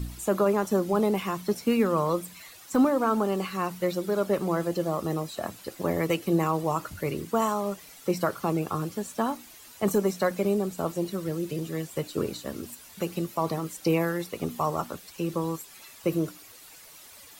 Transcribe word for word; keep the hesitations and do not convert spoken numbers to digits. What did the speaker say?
So going on to one and a half to two year olds, somewhere around one and a half, there's a little bit more of a developmental shift where they can now walk pretty well. They start climbing onto stuff. And so they start getting themselves into really dangerous situations. They can fall down stairs. They can fall off of tables. They can